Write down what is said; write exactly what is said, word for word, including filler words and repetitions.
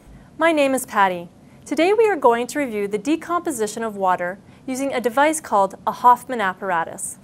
My name is Patty. Today we are going to review the decomposition of water using a device called a Hoffman apparatus.